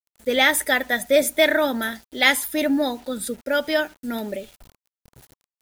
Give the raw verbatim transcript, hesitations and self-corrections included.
de las cartas desde Roma las firmó con su propio nombre.